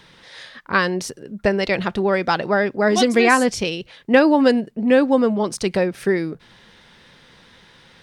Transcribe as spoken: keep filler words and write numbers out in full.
and then they don't have to worry about it. Whereas What's in reality, this? no woman, no woman wants to go through